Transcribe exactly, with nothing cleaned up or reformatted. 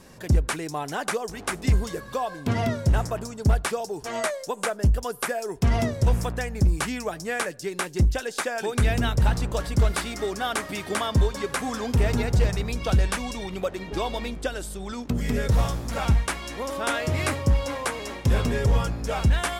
Can you blame on not your Ricky D who you got me? Now for doing my job, what grammar come on zero. What for tiny hero, Yella, Jane, and Jane Charlie Shell. Oh, Yana, Kachi, Kochi, Conchibo, Nanu Pico, Mambo, you Gulu, Kenya, Jenny, Min Chale Lulu, you but in Doma, Min Chale Sulu. We conquer, tiny, then they wonder.